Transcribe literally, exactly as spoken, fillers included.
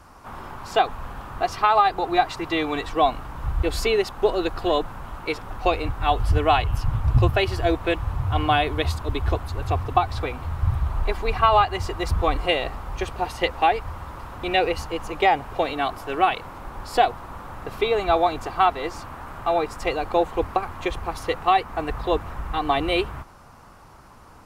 So, let's highlight what we actually do when it's wrong. You'll see this butt of the club is pointing out to the right. The club face is open and my wrist will be cupped at the top of the backswing. If we highlight this at this point here, just past hip height, you notice it's again pointing out to the right. So, the feeling I want you to have is, I want you to take that golf club back just past hip height and the club at my knee,